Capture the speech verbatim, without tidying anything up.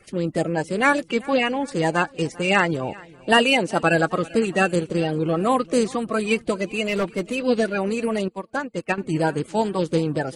Expo Internacional que fue anunciada este año. La Alianza para la Prosperidad del Triángulo Norte es un proyecto que tiene el objetivo de reunir una importante cantidad de fondos de inversión